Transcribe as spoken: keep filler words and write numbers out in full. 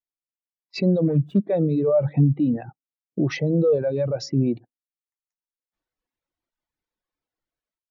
Siendo muy chica emigró a Argentina, huyendo de la guerra civil.